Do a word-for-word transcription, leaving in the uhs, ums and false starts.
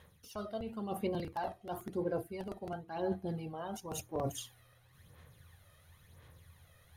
Sol tenir com a finalitat la fotografia documental d'animals o esports.